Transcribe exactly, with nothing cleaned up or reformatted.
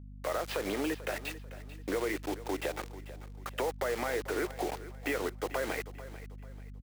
Пора самим летать, говорит утята. Кто поймает рыбку, первый, кто поймает,